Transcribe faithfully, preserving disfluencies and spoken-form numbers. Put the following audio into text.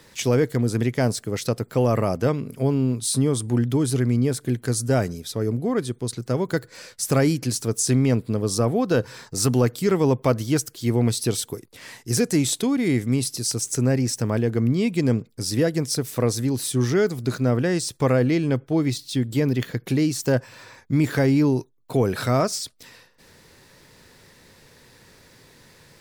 человеком из американского штата Колорадо. Он снес бульдозерами несколько зданий в своем городе после того, как строительство цементного завода заблокировало подъезд к его мастерской. Из этой истории вместе со сценаристом Олегом Негиным Звягинцев развил сюжет, вдохновляясь параллельно повестью Генриха Клейста «Михаил Кольхас».